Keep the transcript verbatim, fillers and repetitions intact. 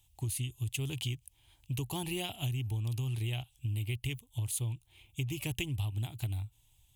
ᱠᱩᱥᱤ ᱚᱪᱚ ᱞᱟᱹᱜᱤᱫ ᱫᱳᱠᱟᱱ ᱨᱮᱭᱟᱜ ᱟᱹᱨᱤ ᱵᱚᱱᱚᱫᱚᱞ ᱨᱮᱭᱟᱜ ᱱᱮᱜᱮᱴᱤᱵᱷ ᱚᱨᱥᱚᱝ ᱤᱫᱤ ᱠᱟᱛᱮᱧ ᱵᱷᱟᱵᱽᱱᱟᱜ ᱠᱟᱱᱟ ᱾